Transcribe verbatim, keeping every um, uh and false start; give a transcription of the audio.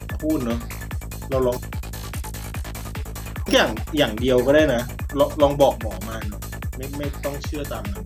พูดเนาะเราลองอย่างอย่างเดียวก็ได้นะลองลองบอกหมอมาเนาะไม่ไม่ต้องเชื่อตามนั้น